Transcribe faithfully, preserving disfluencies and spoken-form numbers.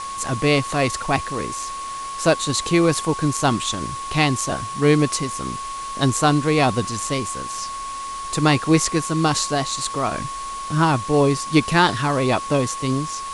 are barefaced quackeries, such as cures for consumption, cancer, rheumatism, and sundry other diseases, to make whiskers and moustaches grow. Ah, boys, you can't hurry up those things.